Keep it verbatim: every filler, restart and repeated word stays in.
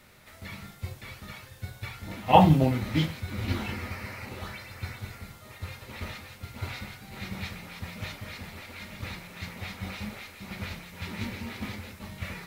Ammun vittu.